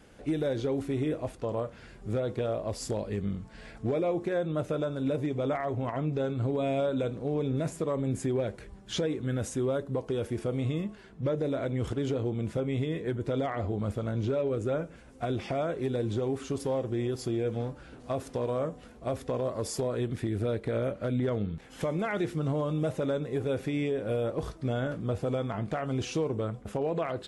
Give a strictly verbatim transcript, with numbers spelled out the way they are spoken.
إلى جوفه أفطر ذاك الصائم. ولو كان مثلا الذي بلعه عمدا هو لنقول نسر من سواك، شيء من السواك بقي في فمه، بدل أن يخرجه من فمه ابتلعه مثلا، جاوز الحاء إلى الجوف، شو صار بصيامه؟ أفطر أفطر الصائم في ذاك اليوم. فبنعرف من هون مثلا إذا في أختنا مثلا عم تعمل الشوربة فوضعت